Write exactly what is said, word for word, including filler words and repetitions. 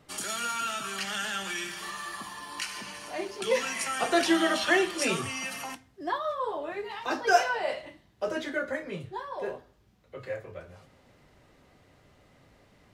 I thought you were gonna prank me. No, we're gonna actually thought, do it. I thought you were gonna prank me. No. That, okay, I feel bad now.